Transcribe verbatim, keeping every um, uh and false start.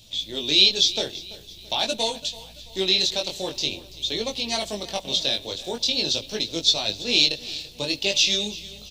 So your lead is thirty. By the boat, your lead is cut to fourteen. So you're looking at it from a couple of standpoints. fourteen is a pretty good-sized lead, but it gets you